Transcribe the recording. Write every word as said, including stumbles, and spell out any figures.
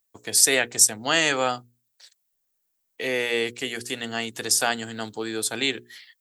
lo que sea que se mueva, eh, que ellos tienen ahí tres años y no han podido salir.